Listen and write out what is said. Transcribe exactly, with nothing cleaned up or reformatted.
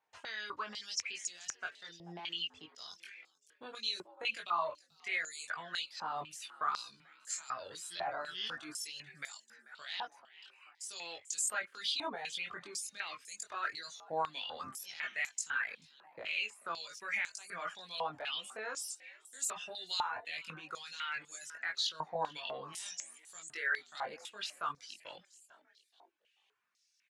for women with P C O S, but for many people. Well, when you think about dairy, it only comes from cows that are mm-hmm. producing milk, correct? So just like for humans, when you produce milk, think about your hormones yeah. at that time, okay? So if we're talking about hormonal imbalances, there's a whole lot that can be going on with extra hormones from dairy products for some people.